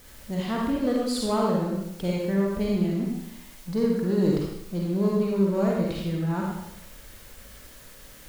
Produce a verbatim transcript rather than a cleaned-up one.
The happy little swallow gave her opinion. Do good, and you will be rewarded, Shira.